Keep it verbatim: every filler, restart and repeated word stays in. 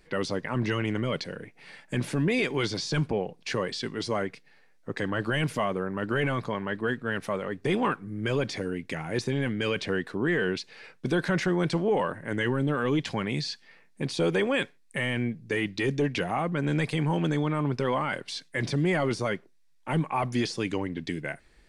I was like, I'm joining the military. And for me, it was a simple choice. It was like, okay, my grandfather and my great uncle and my great grandfather, like they weren't military guys. They didn't have military careers, but their country went to war and they were in their early twenties. And so they went and they did their job and then they came home and they went on with their lives. And to me, I was like, I'm obviously going to do that.